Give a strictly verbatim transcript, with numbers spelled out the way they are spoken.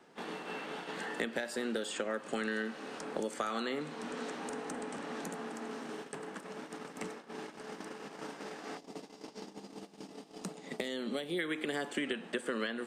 and pass in the sharp pointer of a file name. And right here we can have three different render